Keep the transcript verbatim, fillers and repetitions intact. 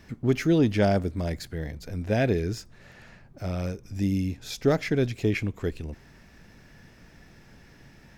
which really jive with my experience, and that is uh, the structured educational curriculum.